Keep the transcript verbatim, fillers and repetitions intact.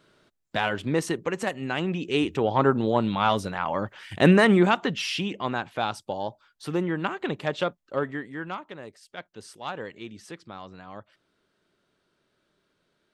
Batters miss it, but it's at ninety-eight to one oh one miles an hour. And then you have to cheat on that fastball. So then you're not going to catch up, or you're, you're not going to expect the slider at eighty-six miles an hour.